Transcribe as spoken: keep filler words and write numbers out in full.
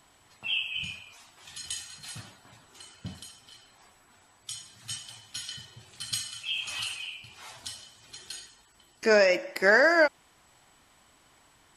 Good girl.